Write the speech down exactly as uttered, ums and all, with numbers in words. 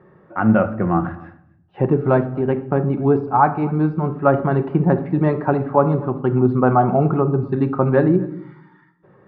anders gemacht. Ich hätte vielleicht direkt mal in die U S A gehen müssen und vielleicht meine Kindheit viel mehr in Kalifornien verbringen müssen, bei meinem Onkel und im Silicon Valley.